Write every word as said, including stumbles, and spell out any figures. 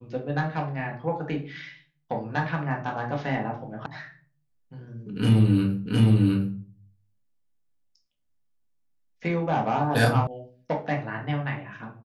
ผมจะไปนั่งทำงานเพราะปกติผมนั่งทำงานตามร้านกาแฟแล้วผมไม่ค่อยอือืมมอืมฟิลแบบว่าแล้ว จะเอาตกแต่งร้านแนวไหนอะครับ